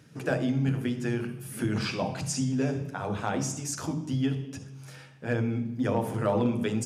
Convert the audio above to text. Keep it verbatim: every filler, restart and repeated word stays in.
Auch immer wieder für Schlagzeilen, auch heiß diskutiert. Ähm, ja, vor allem, wenn